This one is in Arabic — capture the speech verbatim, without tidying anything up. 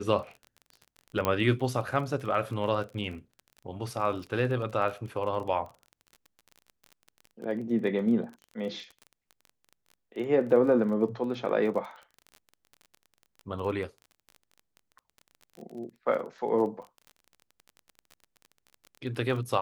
ظهر. لما تيجي تبص على الخمسة تبقى عارف ان وراها اتنين، ونبص على التلاتة يبقى انت عارف ان في وراها اربعة. لا جديدة جميلة ماشي. ايه هي الدولة اللي ما بتطلش على اي بحر؟ منغوليا. وف- في اوروبا. انت كده بتصعب